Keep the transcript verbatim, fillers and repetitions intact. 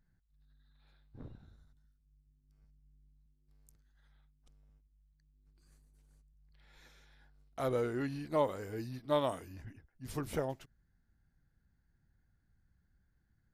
Ah bah oui, non, euh, il- non, non, il, il faut le faire en tout.